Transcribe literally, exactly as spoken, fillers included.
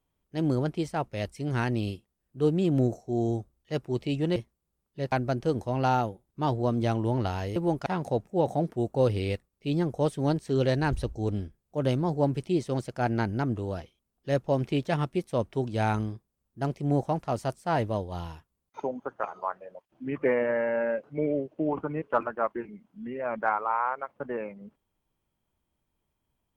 ในมื้อวันที่ยี่สิบแปดสิงหาคมนี้โดยมีหมู่ครูและผู้ที่อยู่ในรายการบันเทิงของลาวมาร่วมอย่างหลวงหลายในวงการครอบครัวของผู้ก่อเหตุที่ยังขอสงวนชื่อและนามสกุลก็ได้มาร่วมพิธีสงฆ์การนั้นนำด้วยและพร้อมที่จะรับผิดชอบทุกอย่างดังที่หมู่ของเฒ่าสัดซ้ายเว้าว่าสงฆ์การวันนี้เนาะมีแต่หมู่ครูสนิทกันแล้วก็เป็นมีดารานักแสดง